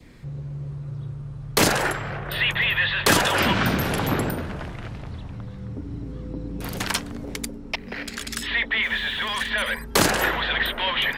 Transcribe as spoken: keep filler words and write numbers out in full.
C P, this is Delta One. C P, this is Zulu seven. There was an explosion.